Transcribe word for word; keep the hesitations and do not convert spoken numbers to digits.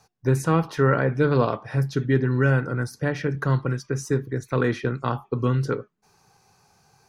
The software I develop has to build and run on a special company-specific installation of Ubuntu.